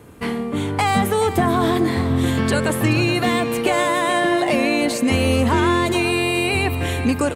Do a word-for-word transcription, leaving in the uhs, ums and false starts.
Ezután csak a szívet kell, és néhány év, mikor